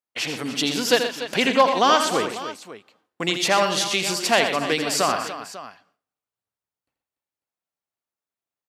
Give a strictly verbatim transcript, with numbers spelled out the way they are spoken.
from Jesus that Peter got last week when he challenged Jesus' take on being Messiah.